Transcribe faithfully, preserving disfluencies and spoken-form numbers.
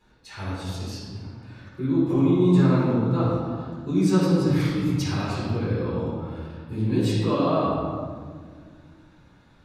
잘하실 수 있습니다. 그리고 본인이 잘하는 것보다 의사 선생님이 잘하실 거예요. 요즘에 치과